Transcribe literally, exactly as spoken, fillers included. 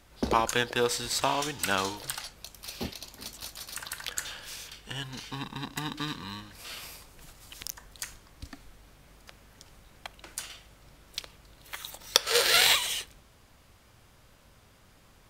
Popping pills is all we know. And mm mm mm mm mm.